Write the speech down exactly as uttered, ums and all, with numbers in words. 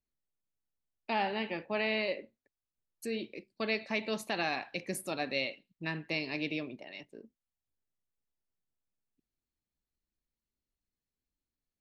あ、なんかこれ、つい、これ回答したらエクストラで何点あげるよみたいなやつ。